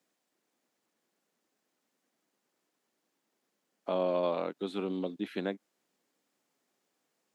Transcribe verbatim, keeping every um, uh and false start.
آه جزر المالديف هناك